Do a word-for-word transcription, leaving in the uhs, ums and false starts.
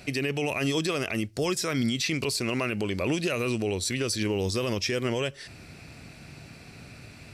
kde nebolo ani oddelené, ani policajtami, ničím, proste normálne boli iba ľudia a zrazu bolo, si videl si, že bolo zeleno-čierne more.